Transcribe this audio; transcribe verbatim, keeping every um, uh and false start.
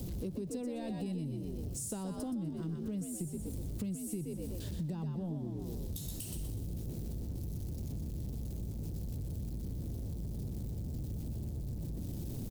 Equatorial Guinea, Sao Tome and Principe, Principe, Gabon.